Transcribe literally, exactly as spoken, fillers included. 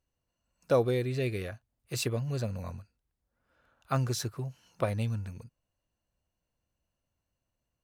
दावबायारि जायगाया एसेबां मोजां नङामोन, आं गोसोखौ बायनाय मोन्दोंमोन।